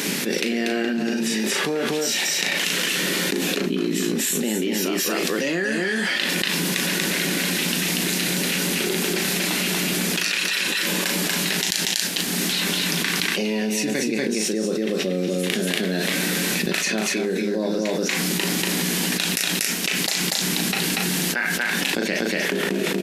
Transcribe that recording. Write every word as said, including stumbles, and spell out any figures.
And put these sandy sauce right there. there. And see if I can, I can get this deal with load. Kind of, kind of, kind of tough here. here all, all this. Ah, ah. Okay, okay.